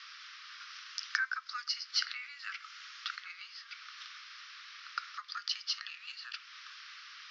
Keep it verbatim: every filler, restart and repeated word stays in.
Как оплатить телевизор? Телевизор. Как оплатить телевизор?